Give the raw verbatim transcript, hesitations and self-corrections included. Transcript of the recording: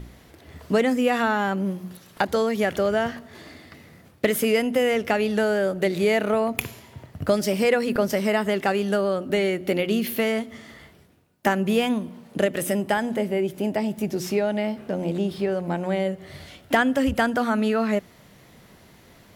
Buenos días a, a todos y a todas. Presidente del Cabildo del Hierro, consejeros y consejeras del Cabildo de Tenerife, también representantes de distintas instituciones, don Eligio, don Manuel, tantos y tantos amigos.